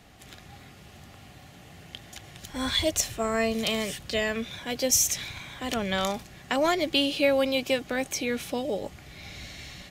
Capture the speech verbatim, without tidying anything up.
Uh, it's fine, Aunt Jem. I just, I don't know. I want to be here when you give birth to your foal.